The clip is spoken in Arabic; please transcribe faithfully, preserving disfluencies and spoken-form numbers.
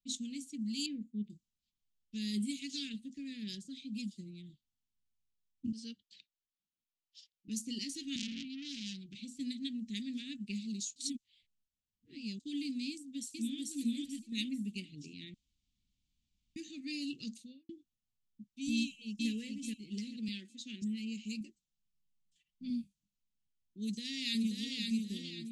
مش مناسب ليه يرفضه. فدي حاجة على فكرة صح جدا يعني. بالظبط. بس للأسف أنا بحس إن إحنا بنتعامل معاها بجهل شوية. يعني كل الناس بس معظم الناس بتتعامل بجهل يعني. في حرية للأطفال، في كوارث الأهل ما يعرفوش عنها أي حاجة، وده يعني غلط جدا.